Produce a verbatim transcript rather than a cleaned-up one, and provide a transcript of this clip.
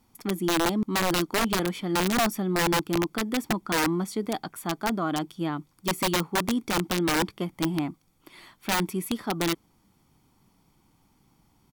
وزیر نے منگل کو یروشلم میں مسلمانوں کے مقدس مقام مسجد اقصی کا دورہ کیا، جسے یہودی ٹیمپل ماؤنٹ کہتے ہیں۔ فرانسیسی خبر